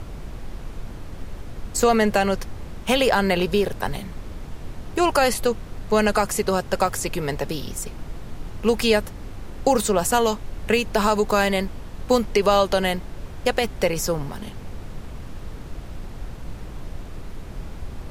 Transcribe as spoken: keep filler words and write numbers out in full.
Suomentanut Heli-Anneli Virtanen. Julkaistu vuonna kaksituhattakaksikymmentäviisi. Lukijat Ursula Salo, Riitta Havukainen, Puntti Valtonen ja Petteri Summanen.